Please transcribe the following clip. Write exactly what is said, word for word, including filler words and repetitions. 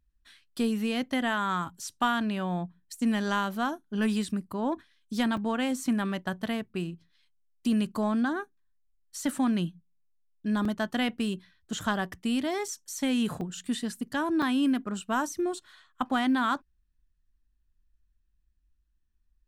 και ιδιαίτερα σπάνιο στην Ελλάδα, λογισμικό, για να μπορέσει να μετατρέπει την εικόνα σε φωνή. Να μετατρέπει τους χαρακτήρες σε ήχους και ουσιαστικά να είναι προσβάσιμος από ένα άτομο.